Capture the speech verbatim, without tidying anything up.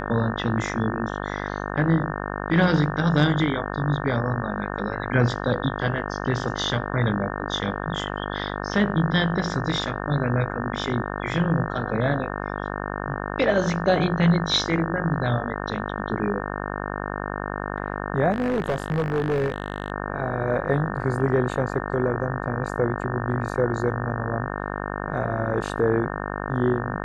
falan çalışıyoruz. Hani birazcık daha daha önce yaptığımız bir alanla alakalı. Hani birazcık daha internette satış yapmayla alakalı şey yapmayı düşünüyoruz. Sen internette satış yapmayla alakalı bir şey düşünüyor musun kanka? Yani birazcık daha internet işlerinden mi devam edeceksin gibi duruyor. Yani evet, aslında böyle e, en hızlı gelişen sektörlerden bir tanesi tabii ki bu bilgisayar üzerinden olan e, işte